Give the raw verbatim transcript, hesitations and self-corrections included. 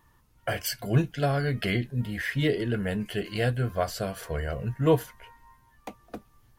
Als Grundlage gelten die vier Elemente Erde, Wasser, Feuer und Luft.